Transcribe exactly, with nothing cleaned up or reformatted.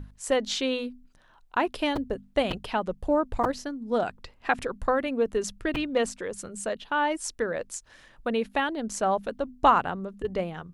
said she. "I can't but think how the poor parson looked after parting with his pretty mistress in such high spirits when he found himself at the bottom of the dam."